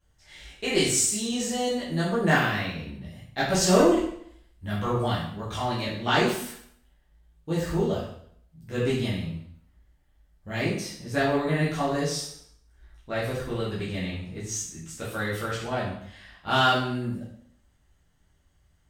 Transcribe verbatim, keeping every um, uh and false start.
It is season number nine, episode number one. We're calling it Life with Hula, the beginning, right? Is that what we're going to call this? Life with Hula, the beginning. It's it's the very first one. Um,